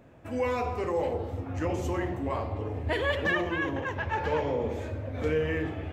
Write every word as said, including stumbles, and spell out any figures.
Cuatro. Yo soy cuatro. Uno, dos, tres.